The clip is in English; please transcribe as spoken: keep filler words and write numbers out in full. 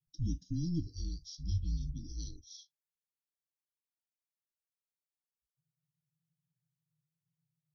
to a trail of ants leading into the house.